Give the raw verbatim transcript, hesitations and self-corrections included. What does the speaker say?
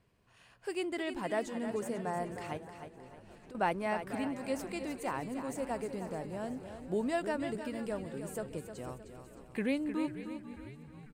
흑인들을 받아주는 곳에만 갈, 또 만약 그린북에 소개되지 않은 곳에 가게 된다면 모멸감을 느끼는 경우도 있었겠죠. 그린북